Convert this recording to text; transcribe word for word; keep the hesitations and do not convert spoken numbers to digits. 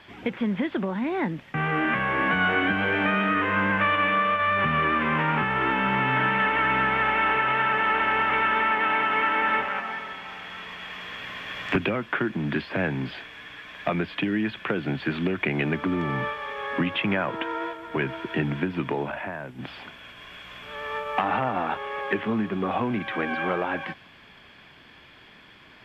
It's invisible hands. The dark curtain descends. A mysterious presence is lurking in the gloom, reaching out with invisible hands. Aha! If only the Mahoney twins were alive to